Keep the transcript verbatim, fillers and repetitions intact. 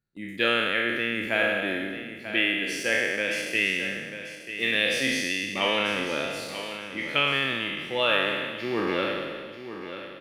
You've done everything you had to do to be the second best team in the S E C by winning the West. You come in and you play Georgia,